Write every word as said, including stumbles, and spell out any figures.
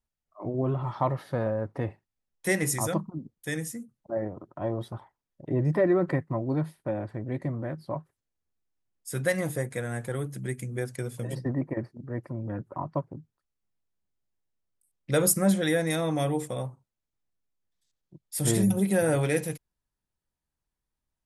أولها حرف آه، ت. تينيسي صح؟ أعتقد. تينيسي. أيوه أيوه صح. هي دي تقريبا كانت موجودة في في بريكنج باد صح؟ صدقني ما فاكر، انا كروت بريكنج باد كده فمش. بس دي كانت في بريكنج باد أعتقد. لا بس ناشفيل يعني اه معروفة اه. بس مشكلة اوكي. امريكا ولايتها